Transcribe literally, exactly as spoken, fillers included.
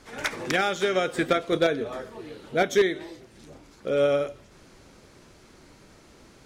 Knjaževac i tako dalje. Znači, e,